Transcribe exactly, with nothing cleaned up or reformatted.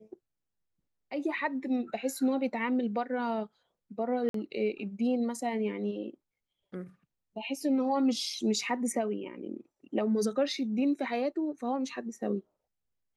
اي حد م- بحس ان هو بيتعامل بره بره ال- الدين مثلا يعني. مم. بحس ان هو مش مش حد سوي يعني. لو ما ذكرش الدين في حياته فهو مش حد سوي.